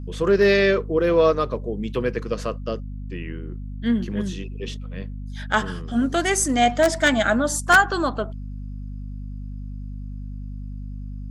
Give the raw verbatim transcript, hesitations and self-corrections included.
それで俺はなんかこう認めてくださったっていう気持ちでしたね。うんうん、あ、うん、本当ですね。確かにあのスタートの時